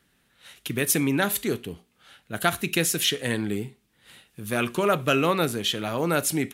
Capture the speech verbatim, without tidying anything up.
כי בעצם מינפתי אותו. לקחתי כסף שאין לי, ועל כל הבלון הזה של ההון העצמי,